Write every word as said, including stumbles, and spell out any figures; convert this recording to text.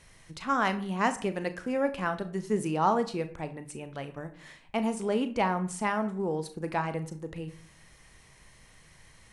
In time, he has given a clear account of the physiology of pregnancy and labor and has laid down sound rules for the guidance of the patient.